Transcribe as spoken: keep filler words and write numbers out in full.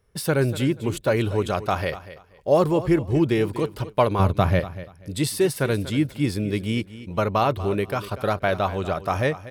سرنجیت مشتعل ہو جاتا ہے اور وہ پھر بھودیو کو تھپڑ مارتا ہے، جس سے سرنجیت کی زندگی برباد ہونے کا خطرہ پیدا ہو جاتا ہے۔